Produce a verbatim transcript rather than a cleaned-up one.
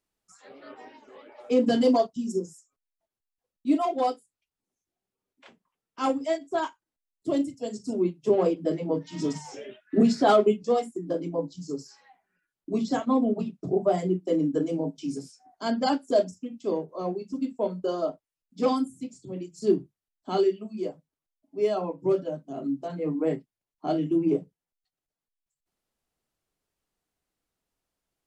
In the name of Jesus. You know what? I will enter twenty twenty-two with joy in the name of Jesus. We shall rejoice in the name of Jesus. We shall not weep over anything in the name of Jesus. And that's a uh, scripture. Uh, we took it from the John six twenty-two. Hallelujah. Where our brother um, Daniel read. Hallelujah.